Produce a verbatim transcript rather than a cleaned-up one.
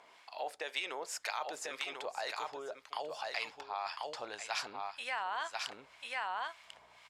Auf der Venus gab Auf es im Punto Alkohol auch ein paar tolle Sachen. Ja, Sachen. ja.